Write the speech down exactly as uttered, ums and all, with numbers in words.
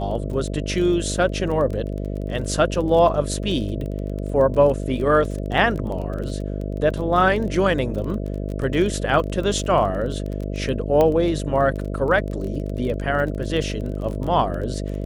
was to choose such an orbit and such a law of speed for both the Earth and Mars that a line joining them, produced out to the stars, should always mark correctly the apparent position of Mars